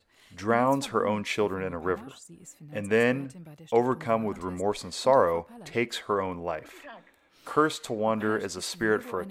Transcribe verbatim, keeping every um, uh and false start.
drowns her own children in a river, and then, overcome with remorse and sorrow, takes her own life. Cursed to wander as a spirit for a